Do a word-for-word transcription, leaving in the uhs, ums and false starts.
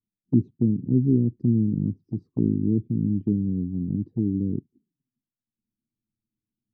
He spent every afternoon after school working in journalism until late.